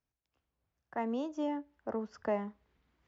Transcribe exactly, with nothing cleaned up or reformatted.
комедия русская